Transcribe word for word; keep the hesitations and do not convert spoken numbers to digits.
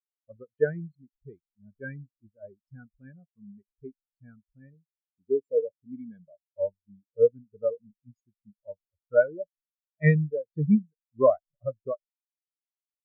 I've got James McPeak. Now, James is a town planner from McPeak Town Planning. He's also a committee member of the Urban Development Institute of Australia. And uh, to his right, I've got